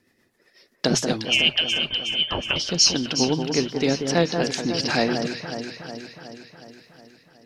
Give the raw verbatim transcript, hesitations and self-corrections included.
Das ermöglichte Syndrom gilt derzeit als nicht heilbar.